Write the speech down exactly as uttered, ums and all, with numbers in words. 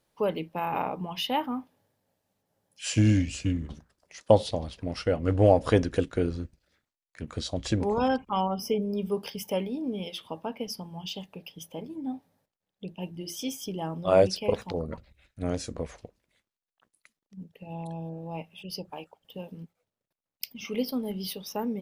Du coup, elle est pas moins chère, hein. Si, si. Je pense que ça reste moins cher. Mais bon, après, de quelques, quelques centimes, quoi. Ouais, enfin, c'est niveau cristalline et je crois pas qu'elle soit moins chère que cristalline, hein. Le pack de six il a un euro Ouais, et c'est pas quelques, hein. faux. Ouais, ouais, c'est pas faux. Donc, euh, ouais, je sais pas, écoute, euh, je voulais ton avis sur ça, mais